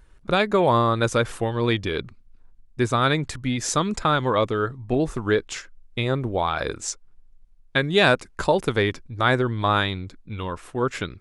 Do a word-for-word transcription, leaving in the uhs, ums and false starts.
But I go on as I formerly did, designing to be some time or other both rich and wise, and yet cultivate neither mind nor fortune.